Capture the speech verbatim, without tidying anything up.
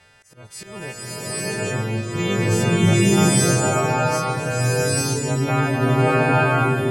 Trazione.